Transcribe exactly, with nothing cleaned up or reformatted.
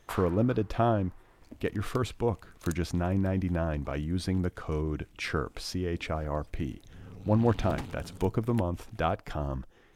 For a limited time, get your first book for just nine ninety-nine by using the code CHIRP, C H I R P. One more time, that's book of the month dot com.